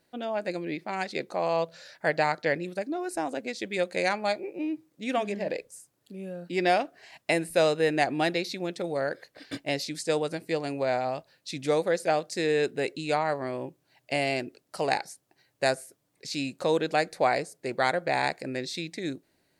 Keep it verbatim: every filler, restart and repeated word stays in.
no, I think I'm going to be fine. She had called her doctor and he was like, no, it sounds like it should be okay. I'm like, mm-mm, you don't mm-hmm. get headaches. Yeah. You know? And so then that Monday she went to work and she still wasn't feeling well. She drove herself to the E R room and collapsed. That's, she coded like twice. They brought her back and then she too